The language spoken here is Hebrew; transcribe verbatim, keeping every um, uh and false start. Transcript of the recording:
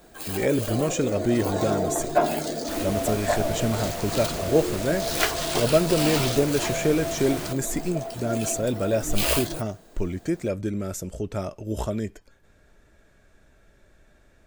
ליאל בנו של רבי יהודה הנשיא. למה צריך את השם הכל כך ארוך הזה? רבן גמליאל הוא בן לשושלת של נשיאים בעם ישראל, בעלי הסמכות הפוליטית, להבדיל מהסמכות הרוחנית